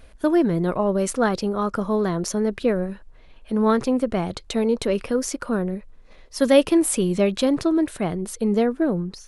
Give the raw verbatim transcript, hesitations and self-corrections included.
The women are always lighting alcohol lamps on the bureau and wanting the bed turned into a cozy corner so they can see their gentlemen friends in their rooms.